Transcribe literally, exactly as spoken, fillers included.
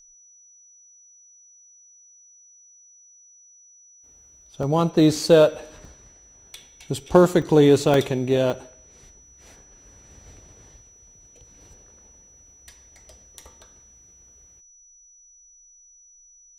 So I want these set as perfectly as I can get.